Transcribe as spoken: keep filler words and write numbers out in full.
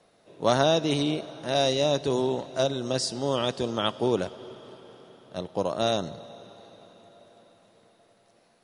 وهذه آياته المسموعة المعقولة القرآن